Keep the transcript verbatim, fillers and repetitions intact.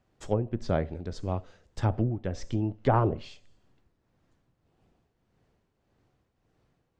Freund bezeichnen. Das war tabu, das ging gar nicht.